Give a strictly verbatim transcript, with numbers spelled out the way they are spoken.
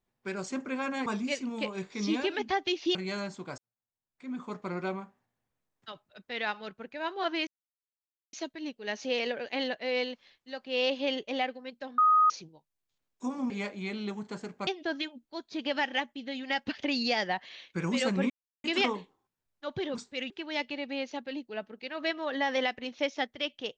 Pero siempre gana, es ¿Qué, malísimo, qué, es sí, ¿qué me genial. estás diciendo? Parrillada en su casa. ¿Qué mejor panorama? No, pero amor, ¿por qué vamos a ver esa película? Si el, el- el- lo que es el, el argumento es máximo. ¿Cómo? Y a, y a él le gusta hacer par... Yendo de un coche que va rápido y una parrillada. Pero Pero usan ¿por qué voy a- nitro. No, pero, Us- pero ¿y qué voy a querer ver esa película? ¿Por qué no vemos la de la Princesa tres que